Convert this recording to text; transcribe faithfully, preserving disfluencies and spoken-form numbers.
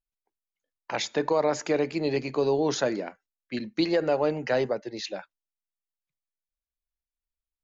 Asteko argazkiarekin irekiko dugu saila, pil-pilean dagoen gai baten isla.